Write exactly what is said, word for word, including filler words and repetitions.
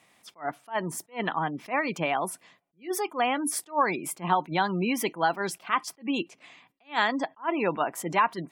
For a fun spin on fairy tales, Musicland Stories to help young music lovers catch the beat, and audiobooks adapted